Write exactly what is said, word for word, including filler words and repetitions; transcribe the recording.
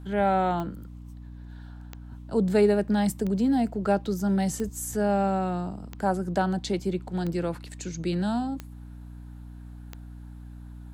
от две хиляди и деветнадесета година е когато за месец а, казах да на четири командировки в чужбина.